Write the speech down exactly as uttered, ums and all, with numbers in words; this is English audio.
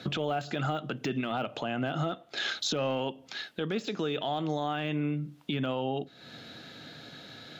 to Alaskan hunt, but didn't know how to plan that hunt. So they're basically online, you know,